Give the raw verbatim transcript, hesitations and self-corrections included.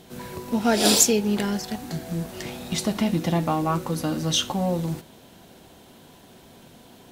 Pohađam sedmi razred. I šta tebi treba ovako za, za školu?